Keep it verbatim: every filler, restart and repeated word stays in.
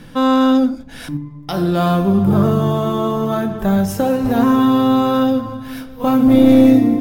Allahumma anta salam wa min